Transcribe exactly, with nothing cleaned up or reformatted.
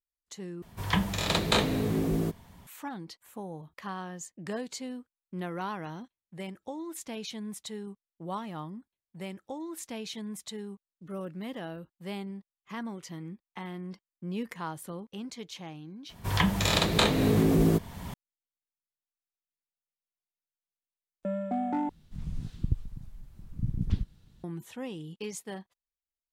to front four cars go to Narara, then all stations to Wyong, then all stations to Broadmeadow, then Hamilton and Newcastle interchange. Platform three is the